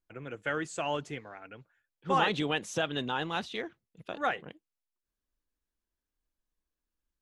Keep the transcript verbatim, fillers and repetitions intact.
him and a very solid team around him. Who, but, mind you, went seven and nine last year. That, right. right.